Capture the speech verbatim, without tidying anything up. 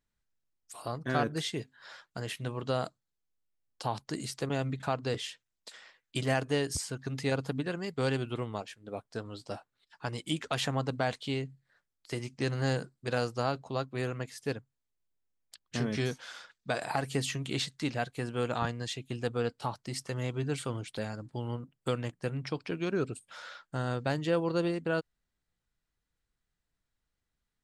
falan Evet. kardeşi. Hani şimdi burada tahtı istemeyen bir kardeş ileride sıkıntı yaratabilir mi? Böyle bir durum var şimdi baktığımızda. Hani ilk aşamada belki dediklerine biraz daha kulak verilmek isterim. Çünkü Evet. be- herkes çünkü eşit değil. Herkes böyle aynı şekilde böyle tahtı istemeyebilir sonuçta yani. Bunun örneklerini çokça görüyoruz. Ee, bence burada bir biraz